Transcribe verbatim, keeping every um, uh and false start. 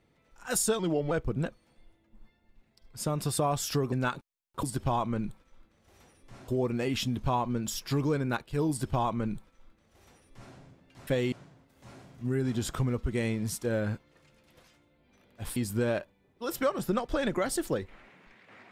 That's certainly one way of putting it. Santos are struggling in that kills department. Coordination department. Struggling in that kills department. FaZe really just coming up against uh, a FaZe that, let's be honest, they're not playing aggressively.